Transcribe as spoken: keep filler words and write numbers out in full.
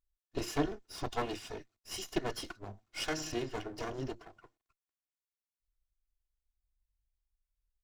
Les selles sont en effet systématiquement chassées vers le dernier des plans.